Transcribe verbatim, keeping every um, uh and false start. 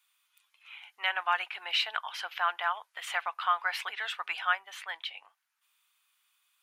Nanavati Commission also found out that several Congress leaders were behind this lynching.